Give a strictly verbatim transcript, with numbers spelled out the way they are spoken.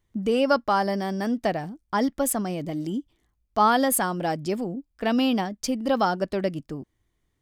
ದೇವಪಾಲನ ನಂತರ ಅಲ್ಪ ಸಮಯದಲ್ಲಿ, ಪಾಲ ಸಾಮ್ರಾಜ್ಯವು ಕ್ರಮೇಣ ಛಿದ್ರವಾಗತೊಡಗಿತು.